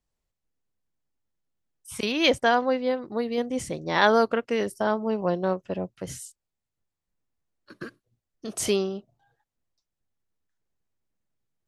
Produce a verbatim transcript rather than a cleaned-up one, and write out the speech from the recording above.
Sí, estaba muy bien, muy bien diseñado, creo que estaba muy bueno, pero pues sí.